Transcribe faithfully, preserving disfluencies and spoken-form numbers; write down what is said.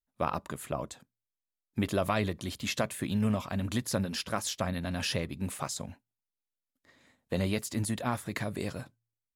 war abgeflaut. Mittlerweile glich die Stadt für ihn nur noch einem glitzernden Strassstein in einer schäbigen Fassung. Wenn er jetzt in Südafrika wäre,